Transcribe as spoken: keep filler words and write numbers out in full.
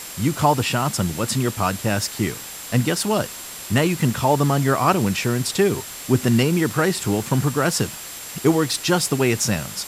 You call the shots on what's in your podcast queue. And guess what? Now you can call them on your auto insurance too with the Name Your Price tool from Progressive. It works just the way it sounds.